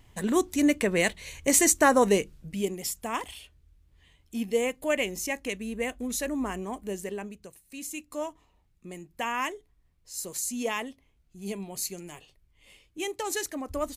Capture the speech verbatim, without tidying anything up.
Salud tiene que ver ese estado de bienestar y de coherencia que vive un ser humano desde el ámbito físico, mental, social y emocional. Y entonces, como todos